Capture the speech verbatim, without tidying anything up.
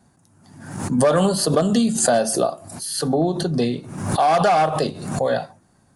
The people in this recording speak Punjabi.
ਵਰੁਣ ਸਬੰਧੀ ਫ਼ੈਸਲਾ ਸਬੂਤ ਦੇ ਆਧਾਰ ਤੇ ਹੋਇਆ